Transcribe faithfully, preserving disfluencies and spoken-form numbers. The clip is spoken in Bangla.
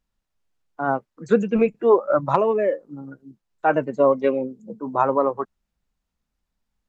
আহ যদি তুমি একটু আহ, ভালোভাবে উম, কাটাতে চাও, যেমন একটু ভালো ভালো